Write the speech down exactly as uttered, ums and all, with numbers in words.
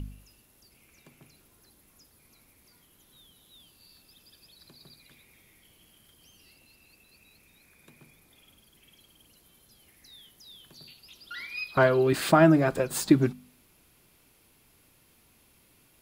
Alright, well, we finally got that stupid